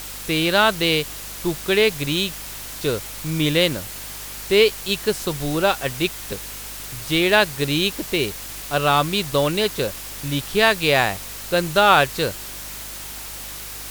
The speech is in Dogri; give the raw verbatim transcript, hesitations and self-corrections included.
तेरां दे टुकड़े ग्रीक च मिले न ते इक सबूरा एडिक्ट, जेह्‌ड़ा ग्रीक ते अरामी दौनें च लिखेआ गेआ ऐ, कंधार च